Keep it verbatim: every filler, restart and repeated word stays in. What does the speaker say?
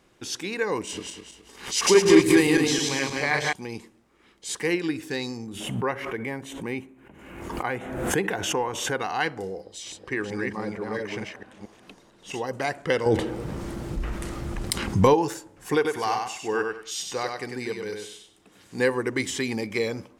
Mosquitoes, squiggly things swam past me. Scaly things brushed against me. I think I saw a set of eyeballs peering in my direction. So I backpedaled. Both flip-flops were stuck in the abyss, never to be seen again.